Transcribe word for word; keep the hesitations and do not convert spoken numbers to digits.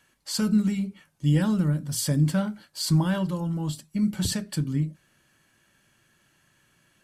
Suddenly, the elder at the center smiled almost imperceptibly